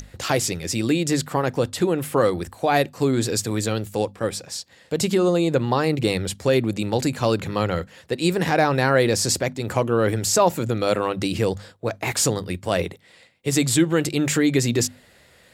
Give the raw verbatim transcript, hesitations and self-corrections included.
enticing as he leads his chronicler to and fro with quiet clues as to his own thought process, particularly the mind games played with the multicolored kimono that even had our narrator suspecting Kogoro himself of the murder on D-Hill were excellently played. His exuberant intrigue as he dis-